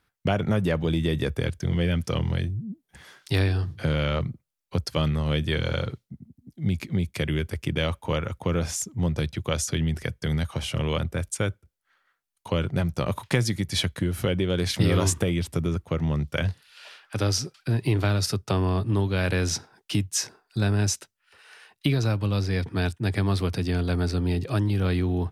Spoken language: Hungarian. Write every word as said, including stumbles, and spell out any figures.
Bár nagyjából így egyetértünk, vagy nem tudom, hogy ja, ja. Ö, ott van, hogy ö, mik, mik kerültek ide, akkor, akkor azt mondhatjuk azt, hogy mindkettőnknek hasonlóan tetszett. Akkor nem tudom, akkor kezdjük itt is a külföldivel, és mivel azt te írtad, az akkor mondta. Hát az, én választottam a Nogares Kids lemezt. Igazából azért, mert nekem az volt egy olyan lemez, ami egy annyira jó